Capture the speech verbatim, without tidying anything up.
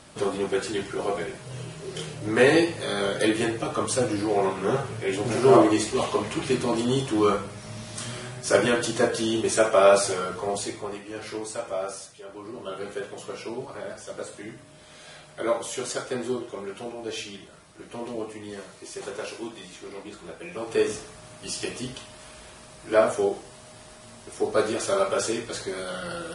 tendinopathie les plus rebelles. Mais euh, elles ne viennent pas comme ça du jour au lendemain. Elles ont toujours une histoire comme toutes les tendinites où euh, ça vient petit à petit, mais ça passe. Quand on sait qu'on est bien chaud, ça passe. Puis un beau jour, malgré le fait qu'on soit chaud, hein, ça passe plus. Alors sur certaines zones comme le tendon d'Achille, le tendon rotulien et cette attache haute des ischio-jambiers, ce qu'on appelle l'anthèse ischiatique, là, il ne faut, faut pas dire ça va passer parce que... Euh,